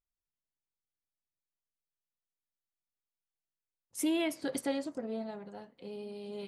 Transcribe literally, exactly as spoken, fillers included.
Sí, esto estaría súper bien, la verdad. Eh,